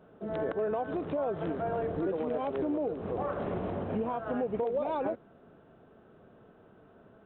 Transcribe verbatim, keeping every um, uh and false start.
When an officer tells you that you have to move, you have to move. Because now, look.